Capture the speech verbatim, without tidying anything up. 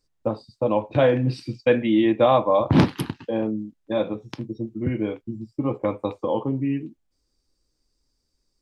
das ist dann auch Teil nicht, wenn die eh da war. Ähm, ja, das ist ein bisschen blöde. Wie siehst du das Ganze? Hast du auch irgendwie